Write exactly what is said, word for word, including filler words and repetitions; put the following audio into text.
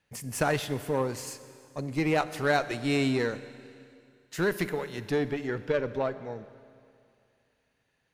sensational for us. I can get out throughout the year. You're terrific at what you do, but you're a better bloke more